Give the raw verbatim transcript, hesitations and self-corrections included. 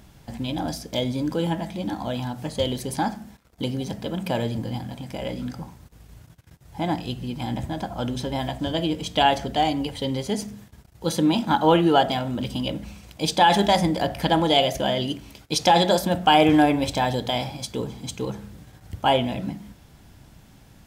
रख लेना, बस एल्जीन को यहाँ रख लेना और यहाँ पर सेल्यूलोज के साथ लिख भी सकते हैं अपन कैरोजीन का ध्यान रख लें, कैरोजीन को, है ना। एक ये ध्यान रखना था और दूसरा ध्यान रखना था कि जो स्टार्च होता है इनके सिंथेसिस उसमें, हाँ और भी बातें यहाँ पर लिखेंगे। स्टार्च होता है, खत्म हो जाएगा इसके बाद एल्गी। स्टार्च होता है उसमें पायरिनॉइड में स्टार्च होता है, स्टोर स्टोर पायरिनॉइड में।